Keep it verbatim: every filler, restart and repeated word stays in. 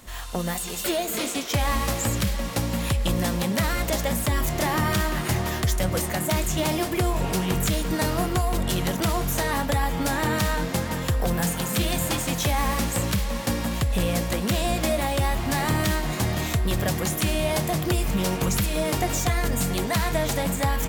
У нас есть здесь и сейчас, и нам не надо ждать завтра, чтобы сказать я люблю, улететь на Луну и вернуться обратно. У нас есть здесь и сейчас, и это невероятно. Не пропусти этот миг, не упусти этот шанс, не надо ждать завтра.